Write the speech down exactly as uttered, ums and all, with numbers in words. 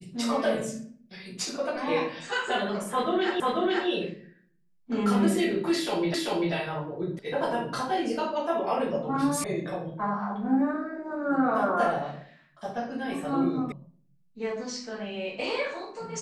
めっちゃ硬いんですよ。めっちゃ硬くて、だからなんかサドルに、サドルに、かぶせるクッションみ、クッションみたいなのも売って、だから多分硬い自覚が多分あるんだと思うんですよ、アメリカに。あだったあ。ら、硬くないサドル売って。いや、確かに。えー、本当に